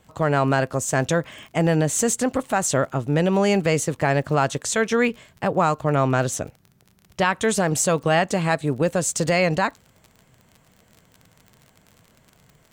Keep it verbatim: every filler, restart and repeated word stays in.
Cornell Medical Center and an assistant professor of minimally invasive gynecologic surgery at Weill Cornell Medicine. Doctors, I'm so glad to have you with us today. And Doctor